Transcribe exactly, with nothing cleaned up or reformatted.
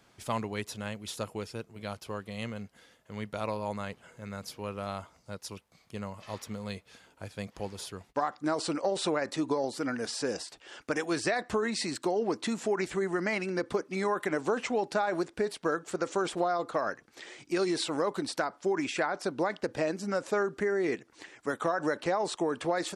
we found a way tonight. We stuck with it. We got to our game, and, and we battled all night. And that's what, uh, that's what, you know, ultimately I think pulled us through. Brock Nelson also had two goals and an assist. But it was Zach Parisi's goal with two forty-three remaining that put New York in a virtual tie with Pittsburgh for the first wild card. Ilya Sorokin stopped forty shots and blanked the Pens in the third period. Ricard Raquel scored twice